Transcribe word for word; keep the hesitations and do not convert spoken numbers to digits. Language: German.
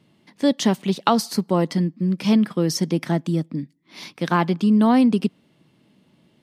wirtschaftlich auszubeutenden Kenngröße degradierten. Gerade die neuen Digitalisierungen